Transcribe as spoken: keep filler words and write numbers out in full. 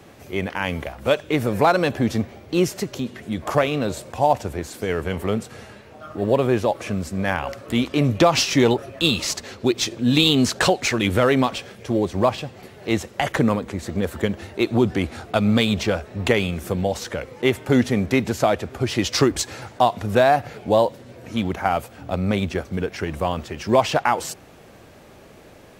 in anger. But if Vladimir Putin is to keep Ukraine as part of his sphere of influence, well, what are his options now? The industrial East, which leans culturally very much towards Russia, is economically significant. It would be a major gain for Moscow. If Putin did decide to push his troops up there, well, he would have a major military advantage. Russia outside